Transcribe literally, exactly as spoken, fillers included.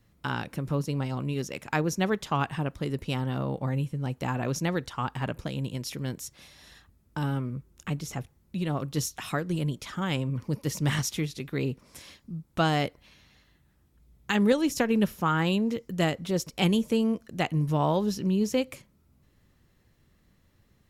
uh, composing my own music. I was never taught how to play the piano or anything like that. I was never taught how to play any instruments. Um, I just have, you know, just hardly any time with this master's degree. But I'm really starting to find that just anything that involves music